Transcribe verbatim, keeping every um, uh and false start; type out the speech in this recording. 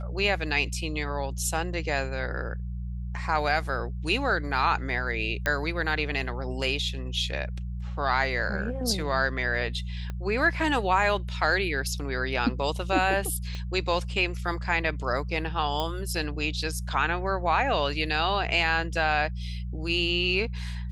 we have a nineteen year old son together. However, we were not married, or we were not even in a relationship prior really? to our marriage. We were kind of wild partiers when we were young, both of us. We both came from kind of broken homes, and we just kind of were wild, you know, and uh, we